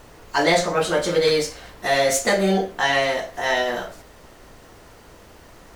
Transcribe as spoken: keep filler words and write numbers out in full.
alleged corruption activities, uh, stealing uh, uh,